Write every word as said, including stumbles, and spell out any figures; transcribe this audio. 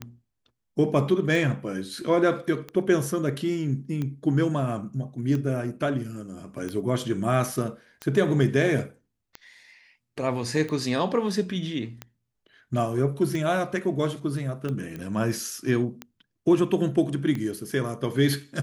Opa, tudo bem, rapaz? Olha, eu estou pensando aqui em, em comer uma, uma comida italiana, rapaz. Eu gosto de massa. Você tem alguma ideia? Pra você cozinhar ou pra você pedir? Não, eu cozinhar, até que eu gosto de cozinhar também, né? Mas eu hoje eu estou com um pouco de preguiça, sei lá, talvez